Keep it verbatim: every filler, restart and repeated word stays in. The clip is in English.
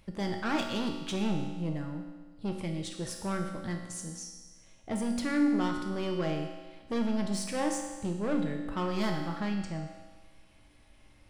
But then I ain't Jane, you know, he finished with scornful emphasis, as he turned loftily away, leaving a distressed, bewildered Pollyanna behind him.